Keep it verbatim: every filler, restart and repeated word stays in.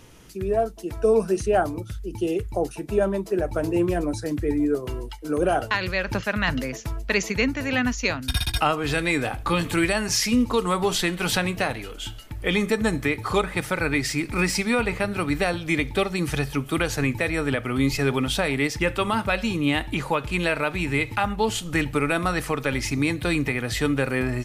actividad que todos deseamos y que objetivamente la pandemia nos ha impedido lograr. Alberto Fernández, presidente de la Nación. Avellaneda, construirán cinco nuevos centros sanitarios. El intendente Jorge Ferraresi recibió a Alejandro Vidal, director de Infraestructura Sanitaria de la provincia de Buenos Aires, y a Tomás Baliña y Joaquín Larravide, ambos del Programa de Fortalecimiento e Integración de Redes de